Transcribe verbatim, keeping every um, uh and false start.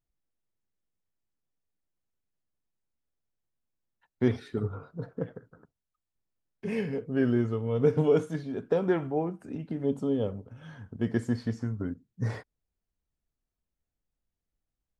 Fechou. Beleza, mano. Eu vou assistir Thunderbolts e Kimetsu no Yaiba. Tem que assistir esses dois.